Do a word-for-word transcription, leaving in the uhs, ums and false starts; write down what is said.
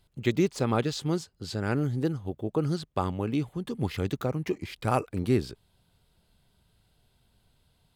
جدید سماجس منٛز زنانن ہٕنٛدین حقوقن ہنٛز پامٲلی ہُند مشاہدٕ کرُن چُھ اشتعال انگیز۔